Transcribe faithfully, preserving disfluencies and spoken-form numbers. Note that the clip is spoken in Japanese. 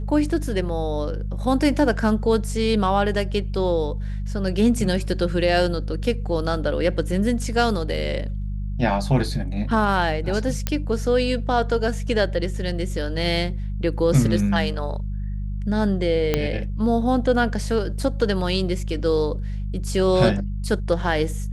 こう一つでも本当にただ観光地回るだけとその現地の人と触れ合うのと結構なんだろうやっぱ全然違うので、いや、そうですよね。はい。で、確かに。私結構そういうパートが好きだったりするんですよね。旅行うんうする際んの。なんで、えもう本当なんかしょ、ちょっとでもいいんですけど、一応はい。ちょっとはい、